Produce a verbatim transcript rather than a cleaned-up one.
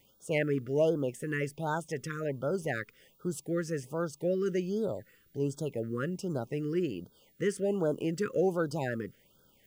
Sammy Blais makes a nice pass to Tyler Bozak, who scores his first goal of the year. Blues take a one to nothing lead. This one went into overtime.